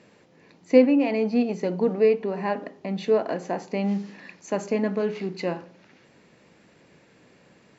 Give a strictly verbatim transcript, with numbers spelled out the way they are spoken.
saving energy is a good way to help ensure a sustain sustainable future